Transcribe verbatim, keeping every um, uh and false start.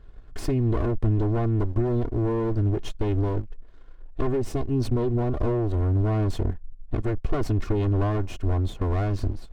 seemed to open to one the brilliant world in which they lived. Every sentence made one older and wiser. Every pleasantry enlarged one's horizons.